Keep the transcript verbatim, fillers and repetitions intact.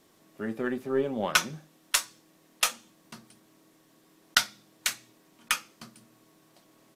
three thirty-three and one.